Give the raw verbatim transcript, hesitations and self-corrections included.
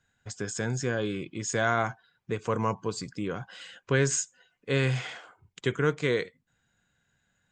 esta esencia y, y sea de forma positiva. Pues eh, yo creo que